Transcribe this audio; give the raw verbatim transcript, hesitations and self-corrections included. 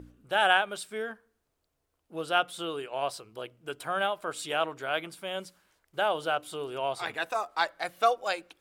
that atmosphere was absolutely awesome. Like, the turnout for Seattle Dragons fans, that was absolutely awesome. Like, I thought, I, I felt like